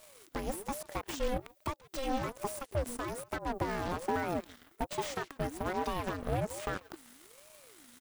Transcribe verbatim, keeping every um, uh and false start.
Please description, that deal like the second size double barrel of mine, which is shot with one day on Earth shop.